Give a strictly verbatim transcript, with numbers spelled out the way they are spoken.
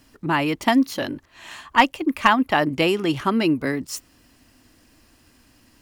my attention. I can count on daily hummingbirds